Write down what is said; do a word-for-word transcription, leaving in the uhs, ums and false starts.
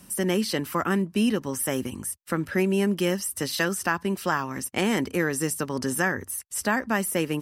Destination for unbeatable savings. From premium gifts to show-stopping flowers and irresistible desserts. Start by saving